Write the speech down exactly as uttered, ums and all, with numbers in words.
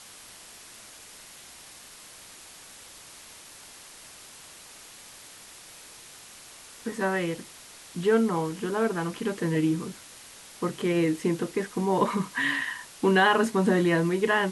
Pues a ver, yo no, yo la verdad no quiero tener hijos, porque siento que es como una responsabilidad muy grande